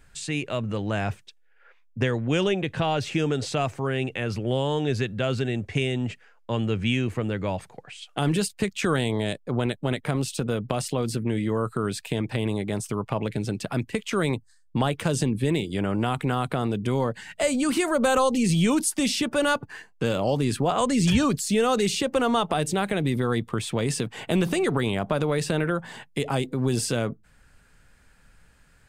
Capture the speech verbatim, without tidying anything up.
of the left. They're willing to cause human suffering as long as it doesn't impinge on the view from their golf course. I'm just picturing when it, when it comes to the busloads of New Yorkers campaigning against the Republicans, and t- I'm picturing my cousin Vinny, you know, knock, knock on the door. Hey, you hear about all these utes they're shipping up? The, all these well, all these utes, you know, they're shipping them up. It's not going to be very persuasive. And the thing you're bringing up, by the way, Senator, I was... Uh,